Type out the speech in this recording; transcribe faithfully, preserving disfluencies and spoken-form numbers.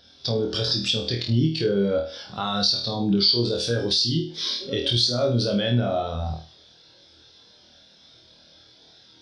de prescriptions techniques, euh, à un certain nombre de choses à faire aussi. Et tout ça nous amène à,